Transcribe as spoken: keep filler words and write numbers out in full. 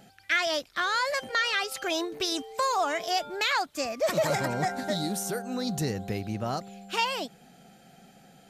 I ate all of my ice cream before it melted. Oh, you certainly did, Baby Bop. Hey,